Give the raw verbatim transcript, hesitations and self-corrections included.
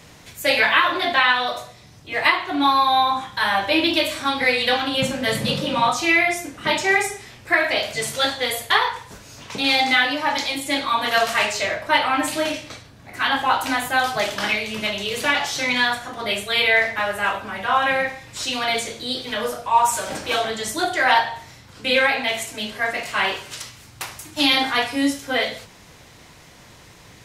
So you're out and about, you're at the mall, uh, baby gets hungry, you don't want to use one of those icky mall chairs, high chairs. Perfect, just lift this up, and now you have an instant on-the-go high chair. Quite honestly, I kind of thought to myself, like, when are you going to use that? Sure enough, a couple days later, I was out with my daughter. She wanted to eat, and it was awesome to be able to just lift her up, be right next to me, perfect height. And Iku's put